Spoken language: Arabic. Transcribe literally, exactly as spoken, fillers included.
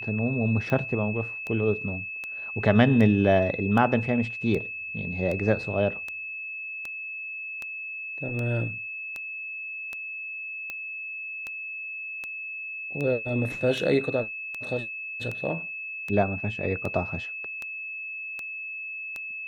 النوم، ومش شرط يبقى موجود في كل أوضة نوم. وكمان ال- المعدن فيها مش كتير، يعني هي أجزاء صغيرة. تمام. وما فيهاش أي قطعة خشب، صح؟ لا، ما فيهاش أي قطع خشب.